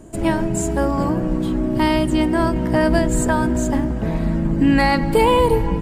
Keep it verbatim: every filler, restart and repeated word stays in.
Снится луч одинокого солнца на берег.